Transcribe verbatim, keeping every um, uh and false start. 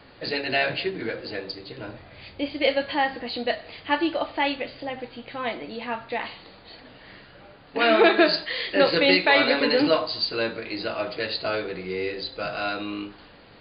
As in how it should be represented, you know. This is a bit of a personal question, but have you got a favourite celebrity client that you have dressed? Well, there's, there's a big one. I mean, there's lots of celebrities that I've dressed over the years, but um,